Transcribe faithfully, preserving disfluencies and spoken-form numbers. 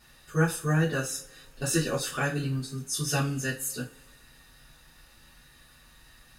Rough Riders, das sich aus Freiwilligen zusammensetzte.